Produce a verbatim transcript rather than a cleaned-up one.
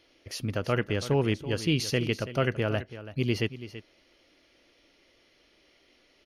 mida tarbija soovib ja siis selgitab tarbijale, milliseid